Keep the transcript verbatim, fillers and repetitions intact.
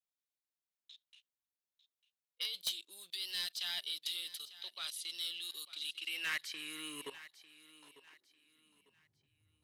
E ji ube na-acha edo edo tụkwasị n'elu okirikiri na-acha iro iro.